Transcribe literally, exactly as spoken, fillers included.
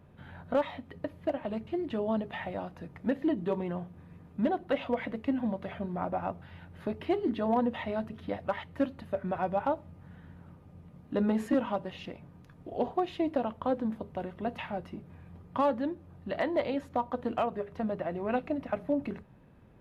راح تأثر على كل جوانب حياتك مثل الدومينو، من تطيح واحدة كلهم يطيحون مع بعض، فكل جوانب حياتك راح ترتفع مع بعض لما يصير هذا الشيء. وهو الشيء ترى قادم في الطريق، لا تحاتي، قادم، لأن أيس طاقة الأرض يعتمد عليه، ولكن تعرفون كل